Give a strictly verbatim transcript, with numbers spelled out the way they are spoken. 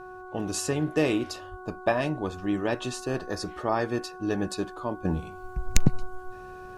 On the same date, the bank was re-registered as a private limited company.